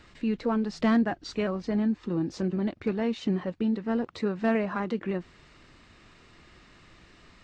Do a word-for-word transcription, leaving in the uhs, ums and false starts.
for you to understand that skills in influence and manipulation have been developed to a very high degree of